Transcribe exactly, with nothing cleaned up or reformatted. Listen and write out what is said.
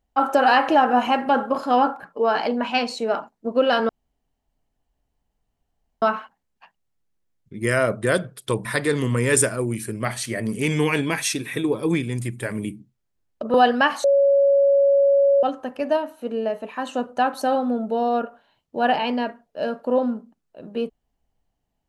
اكتر اكله بحب اطبخها وك... والمحاشي بقى بكل انواعها. يا بجد؟ طب حاجة المميزة قوي في المحشي، يعني ايه النوع المحشي الحلو قوي اللي انت بتعمليه؟ هو المحشي خلطه كده في ال- في الحشوه بتاعته، سواء ممبار، ورق عنب، آه، كرنب،